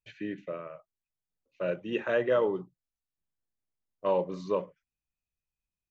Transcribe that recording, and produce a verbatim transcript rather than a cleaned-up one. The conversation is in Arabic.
فيه. ف... فدي حاجة و... اه بالظبط.